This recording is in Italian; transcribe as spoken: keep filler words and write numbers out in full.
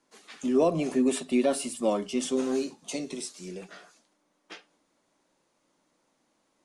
I luoghi in cui questa attività si svolge sono i centri stile.